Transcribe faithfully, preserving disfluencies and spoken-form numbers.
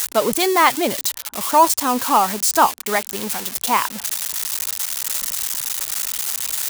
but within that minute, a crosstown car had stopped directly in front of the cab.